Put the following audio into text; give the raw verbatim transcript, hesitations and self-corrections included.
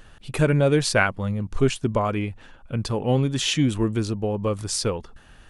He cut another sapling and pushed the body until only the shoes were visible above the silt.